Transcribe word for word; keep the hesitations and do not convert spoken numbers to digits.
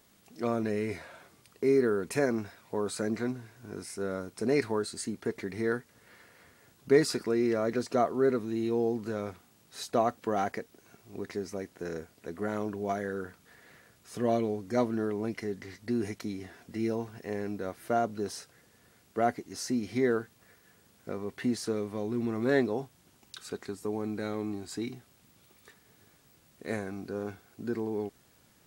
on a eight or a ten horse engine. It's, uh, it's an eight horse you see pictured here. Basically, I just got rid of the old uh, stock bracket, which is like the, the ground wire throttle governor linkage doohickey deal, and uh, fabbed this bracket you see here of a piece of aluminum angle, such as the one down you see, and uh, did a little